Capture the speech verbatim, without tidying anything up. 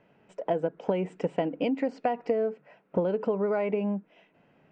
as a place to send introspective, political writing,